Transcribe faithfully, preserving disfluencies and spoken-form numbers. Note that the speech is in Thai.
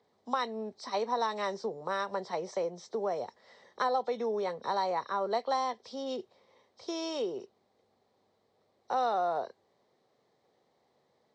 มันใช้พลังงานสูงมากมันใช้เซนส์ด้วยอ่ะอ่ะเราไปดูอย่างอะไรอ่ะเอาแรกๆที่ที่เอ่อ